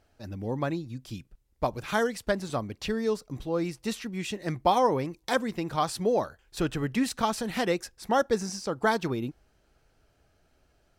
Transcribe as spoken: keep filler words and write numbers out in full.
and the more money you keep. But with higher expenses on materials, employees, distribution, and borrowing, everything costs more. So to reduce costs and headaches, smart businesses are graduating